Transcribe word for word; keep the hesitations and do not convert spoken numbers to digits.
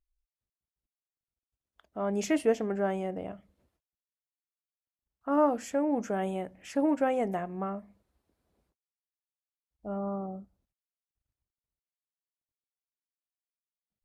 哦，你是学什么专业的呀？哦，生物专业，生物专业难吗？哦，